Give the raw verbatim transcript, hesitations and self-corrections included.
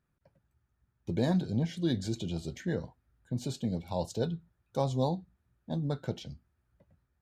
The band initially existed as a trio, consisting of Halstead, Goswell and McCutcheon.